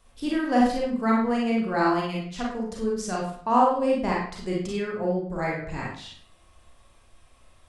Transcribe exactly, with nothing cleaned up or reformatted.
Peter left him grumbling and growling and chuckled to himself all the way back to the dear old briar patch.